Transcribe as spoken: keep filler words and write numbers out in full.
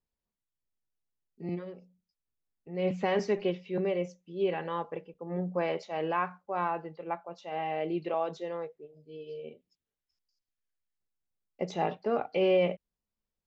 Non- Nel senso che il fiume respira, no? Perché comunque c'è l'acqua, dentro l'acqua c'è l'idrogeno e quindi è certo.